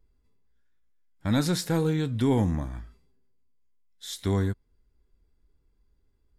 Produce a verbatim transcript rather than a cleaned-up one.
Она застала ее дома, стоя